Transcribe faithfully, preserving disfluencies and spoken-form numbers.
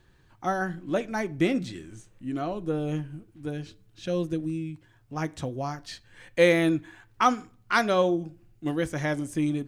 our late night binges, you know, the the shows that we like to watch. And I'm I know Marissa hasn't seen it,